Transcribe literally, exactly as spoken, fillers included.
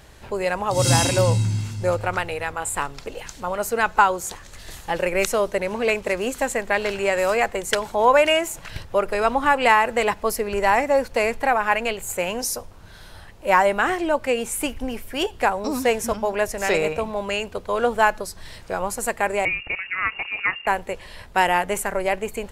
pudiéramos abordarlo de otra manera más amplia. Vámonos a una pausa. Al regreso tenemos la entrevista central del día de hoy. Atención jóvenes, porque hoy vamos a hablar de las posibilidades de ustedes trabajar en el censo. Además, lo que significa un uh-huh. censo poblacional sí. en estos momentos, todos los datos que vamos a sacar de ahí para desarrollar distintas